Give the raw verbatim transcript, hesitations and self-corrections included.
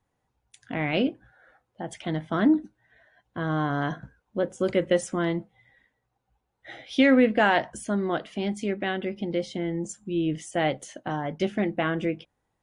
All right, that's kind of fun. Uh, let's look at this one. Here we've got somewhat fancier boundary conditions. We've set uh, different boundary